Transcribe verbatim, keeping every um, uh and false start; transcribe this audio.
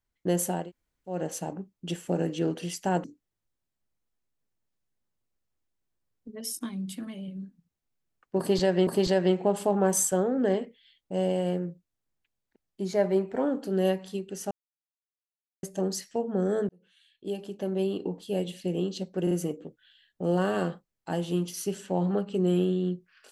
nessa área de fora, sabe? De fora de outro estado. Interessante mesmo. Porque já vem, porque já vem com a formação, né? É, e já vem pronto, né? Aqui o pessoal estão se formando. E aqui também o que é diferente é, por exemplo, lá a gente se forma que nem